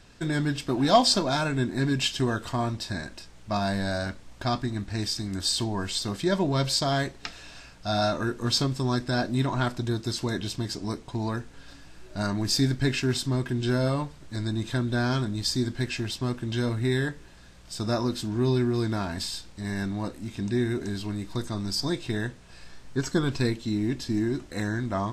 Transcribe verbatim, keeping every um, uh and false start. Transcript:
an image, but we also added an image to our content by uh, copying and pasting the source. So if you have a website uh, or, or something like that, and you don't have to do it this way, it just makes it look cooler. Um, we see the picture of Smokin' Joe, and then you come down and you see the picture of Smokin' Joe here. So that looks really, really nice. And what you can do is when you click on this link here, it's going to take you to Aaron Donk.